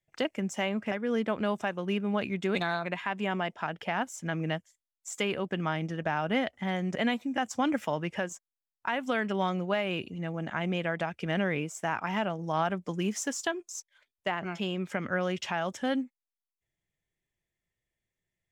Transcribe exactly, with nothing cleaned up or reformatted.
dick and saying, okay, I really don't know if I believe in what you're doing. I'm going to have you on my podcast and I'm going to stay open-minded about it. And, and I think that's wonderful because I've learned along the way, you know, when I made our documentaries that I had a lot of belief systems that mm-hmm. came from early childhood